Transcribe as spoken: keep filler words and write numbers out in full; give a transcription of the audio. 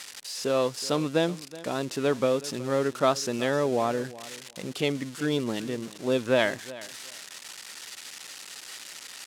So some of them got into their boats and rowed across the narrow water and came to Greenland and lived there.